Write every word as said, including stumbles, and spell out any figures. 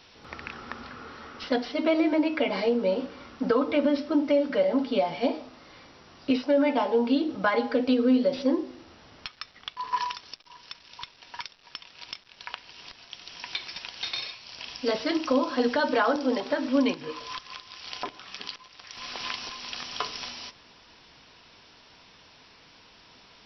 सबसे पहले मैंने कढ़ाई में दो टेबलस्पून तेल गरम किया है। इसमें मैं डालूंगी बारीक कटी हुई लहसुन, लहसुन को हल्का ब्राउन होने तक भूनेंगे।